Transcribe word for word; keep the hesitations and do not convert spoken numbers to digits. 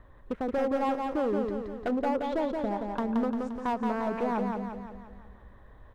If I go without food and without shelter, I must have my drum.